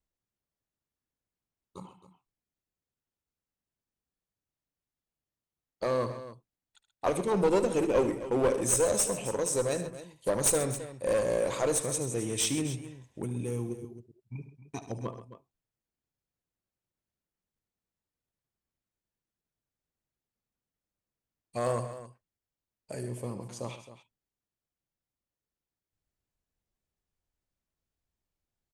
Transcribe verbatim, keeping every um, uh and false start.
اه، على فكرة الموضوع ده غريب قوي، هو ازاي اصلا حراس زمان، يعني مثلا آه، حارس مثلا زي ياشين وال وال- هم- اه، ايوه فاهمك صح.